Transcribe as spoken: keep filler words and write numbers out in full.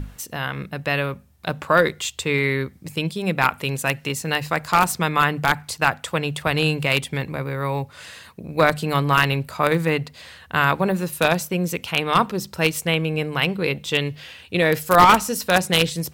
um, a better approach to thinking about things like this. And if I cast my mind back to that twenty twenty engagement where we were all working online in COVID, uh, one of the first things that came up was place naming and language. And, you know, for us as First Nations